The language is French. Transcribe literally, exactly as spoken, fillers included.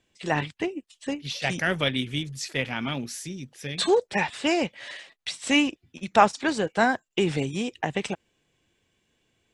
particularités, tu sais. Puis chacun puis, va les vivre différemment aussi, tu sais. Tout à fait. Puis, tu sais, ils passent plus de temps éveillés avec leur